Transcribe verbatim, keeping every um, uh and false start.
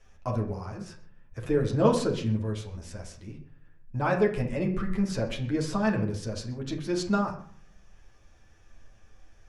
Otherwise, if there is no such universal necessity, neither can any preconception be a sign of a necessity which exists not.